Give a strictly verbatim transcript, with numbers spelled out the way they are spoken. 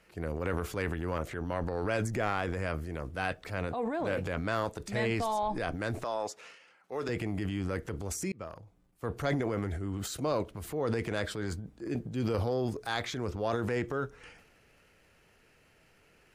you know, whatever flavor you want. If you're a Marlboro Reds guy, they have, you know, that kind of, oh, really? the, the amount, the taste. Menthol. Yeah, menthols. Or they can give you like the placebo. For pregnant women who smoked before, they can actually just do the whole action with water vapor